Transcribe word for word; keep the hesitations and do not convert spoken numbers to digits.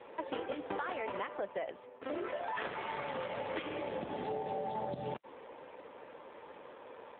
inspired necklaces.